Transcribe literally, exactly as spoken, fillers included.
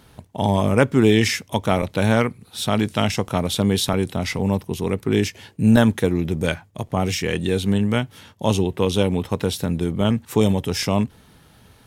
A repülés, akár a teherszállítás, akár a személyszállításra vonatkozó repülés nem került be a Párizsi Egyezménybe, azóta az elmúlt hat esztendőben folyamatosan